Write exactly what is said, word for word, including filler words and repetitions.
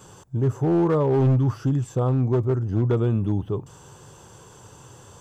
le fora ond'uscì il sangue per Giuda venduto.